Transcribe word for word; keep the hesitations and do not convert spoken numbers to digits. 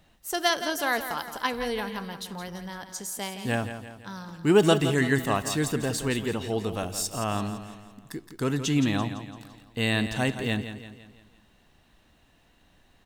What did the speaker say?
So that, those are our thoughts. I really don't have much more than that to say. Yeah. Um, we would love to hear your thoughts. Here's the best way to get a hold of us. Um, g- go to Gmail and type in